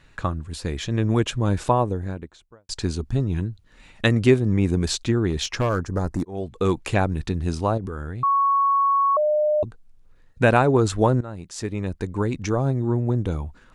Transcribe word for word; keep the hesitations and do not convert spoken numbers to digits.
conversation in which my father had expressed his opinion and given me the mysterious charge about the old oak cabinet in his library, that I was one night sitting at the great drawing-room window,